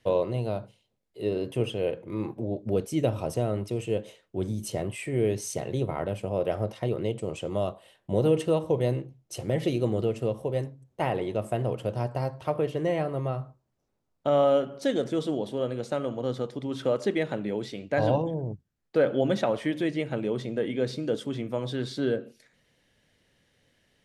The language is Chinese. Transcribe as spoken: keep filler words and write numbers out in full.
哦，那个，呃，就是，嗯，我我记得好像就是我以前去显利玩儿的时候，然后它有那种什么摩托车后边前面是一个摩托车，后边带了一个翻斗车，它它它会是那样的吗？呃，这个就是我说的那个三轮摩托车、突突车，这边很流行。但是，哦，对，我们小区最近很流行的一个新的出行方式是，